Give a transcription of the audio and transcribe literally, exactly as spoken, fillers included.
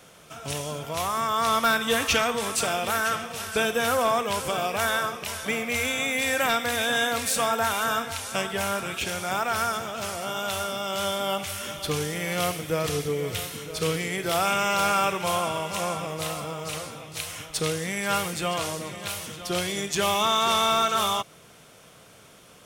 آقا من یک کبوترم بده بال و پرم میمیرم امسالم اگر که نرم توییم درد و تویی درمانم توییم جانم تویی جانم